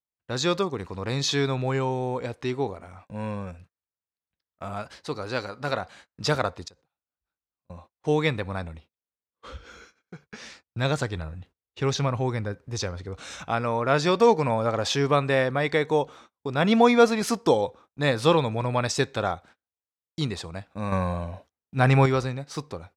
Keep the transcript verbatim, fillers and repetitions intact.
ラジオトークにこの練習の模様をやっていこうかな。うん。あ、そうか、じゃあ、だから、じゃからって言っちゃった。うん。方言でもないのに。長崎なのに。広島の方言で出ちゃいましたけど、あの、ラジオトークの、だから終盤で、毎回こう、こう何も言わずにスッと、ね、ゾロのモノマネしてったら、いいんでしょうね。うん。何も言わずにね、スッとね。